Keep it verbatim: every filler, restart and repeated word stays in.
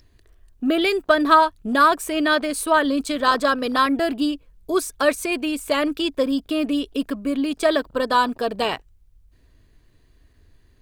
मिलिंद पनहा नागसेना दे सोआलें च राजा मेनांडर गी उस अरसे दी सैनकी तरीकें दी इक बिरली झलक प्रदान करदा ऐ।